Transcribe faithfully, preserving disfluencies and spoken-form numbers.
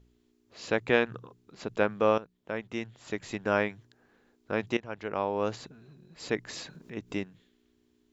second September nineteen sixty nine nineteen hundred hours six eighteen